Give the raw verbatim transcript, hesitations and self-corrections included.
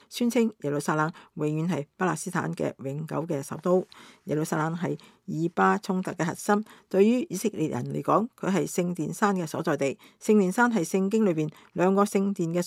宣稱耶路撒冷永遠係巴勒斯坦嘅永久嘅首都。耶路撒冷係以巴衝突嘅核心，對於以色列人嚟講，佢係聖殿山嘅所在地。聖殿山係聖經裏邊兩個聖殿嘅